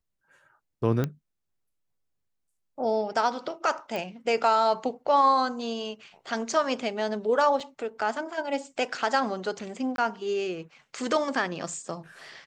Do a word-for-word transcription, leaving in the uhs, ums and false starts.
너는? 어, 나도 똑같아. 내가 복권이 당첨이 되면은 뭘 하고 싶을까 상상을 했을 때 가장 먼저 든 생각이 부동산이었어.